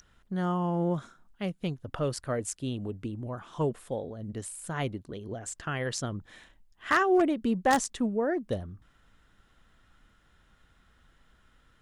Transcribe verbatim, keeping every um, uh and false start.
No, I think the postcard scheme would be more hopeful and decidedly less tiresome. How would it be best to word them?